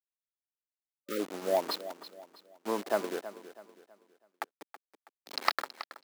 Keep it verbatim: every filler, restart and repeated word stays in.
Not even warm. Room temperature.